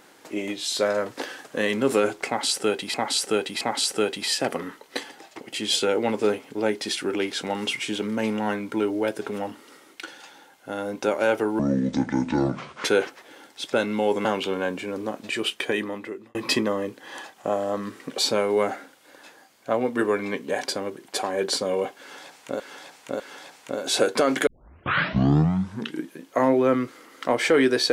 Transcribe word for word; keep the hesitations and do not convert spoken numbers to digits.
is um, another Class thirty, Class thirty, Class thirty-seven, which is uh, one of the latest release ones, which is a mainline blue weathered one. And uh, I have a rule that I don't to spend more than pounds on an engine, and that just came under at ninety-nine. Um, so uh, I won't be running it yet. I'm a bit tired, so uh, uh, uh, so time to go. I'll um I'll show you this